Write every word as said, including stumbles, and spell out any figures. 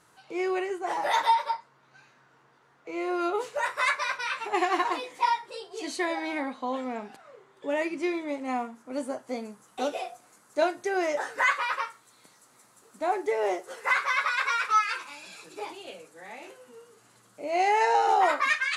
Ew, what is that? Ew. She's showing me her whole room. What are you doing right now? What is that thing? Don't, don't do it. Don't do it. It's a pig, right? Ew.